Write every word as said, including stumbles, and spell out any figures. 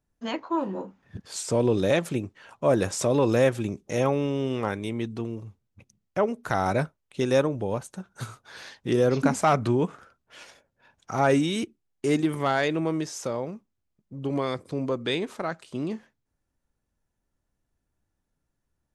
Né? Como? Solo Leveling? Olha, Solo Leveling é um anime de um. É um cara que ele era um bosta. Ele era um caçador. Aí ele vai numa missão de uma tumba bem fraquinha.